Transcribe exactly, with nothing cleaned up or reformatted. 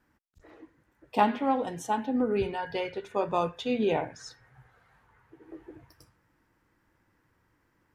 Cantoral and Santa Marina dated for about two years.